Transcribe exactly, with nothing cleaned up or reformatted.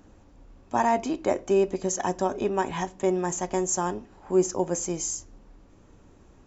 but I did that day because I thought it might have been my second son who is overseas